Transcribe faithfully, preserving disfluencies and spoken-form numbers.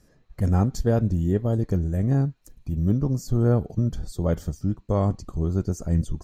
Genannt werden die jeweilige Länge, die Mündungshöhe und, soweit verfügbar, die Größe des Einzugs.